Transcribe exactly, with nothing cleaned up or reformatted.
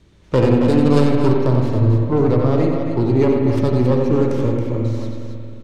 Per entendre la importància del programari podríem posar diversos exemples.